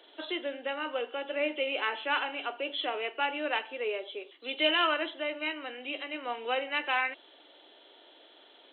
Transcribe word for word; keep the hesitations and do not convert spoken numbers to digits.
ધંધામાં બરકત રહે તેવી આશા અને અપેક્ષા વેપારીઓ રાખી રહ્યા છે. વીતેલા વર્ષ દરમિયાન મંદી અને મોંઘવારીના કારણે